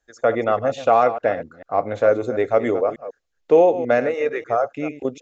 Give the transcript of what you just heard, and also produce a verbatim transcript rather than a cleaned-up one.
जिसका की नाम है शार्क टैंक। आपने शायद उसे देखा भी होगा। तो मैंने ये देखा कि कुछ